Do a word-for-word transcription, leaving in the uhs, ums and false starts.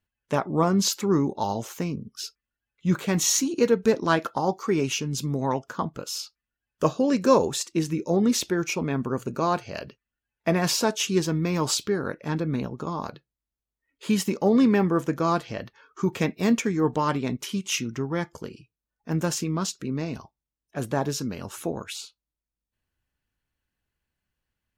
that runs through all things. You can see it a bit like all creation's moral compass. The Holy Ghost is the only spiritual member of the Godhead, and as such he is a male spirit and a male God. He's the only member of the Godhead who can enter your body and teach you directly, and thus he must be male, as that is a male force.